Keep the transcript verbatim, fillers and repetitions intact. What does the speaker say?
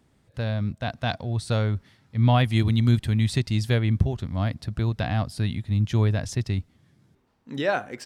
Um, that that also, in my view, when you move to a new city, is very important, right? To build that out so that you can enjoy that city. Yeah,